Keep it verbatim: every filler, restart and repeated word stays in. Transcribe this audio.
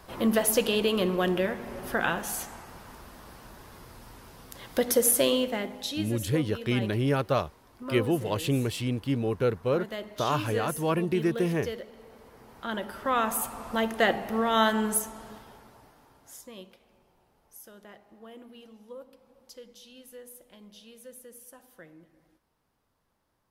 investigating in wonder for us. But to say that Jesus मुझे यकीन नहीं आता कि वो वॉशिंग मशीन की मोटर पर ताहयात वारंटी देते हैं। On a cross like that bronze snake, so that when we look to Jesus and Jesus' suffering,